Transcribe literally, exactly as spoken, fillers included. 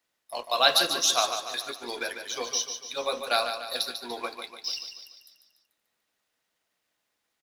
El pelatge dorsal és de color verd grisós i el ventral és de color blanquinós.